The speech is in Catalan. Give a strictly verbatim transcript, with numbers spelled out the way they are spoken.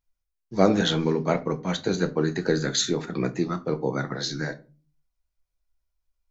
Van desenvolupar propostes de polítiques d'acció afirmativa pel govern brasiler.